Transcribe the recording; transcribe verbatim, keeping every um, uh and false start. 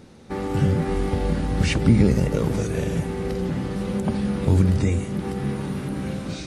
We should be over there. Over the dead.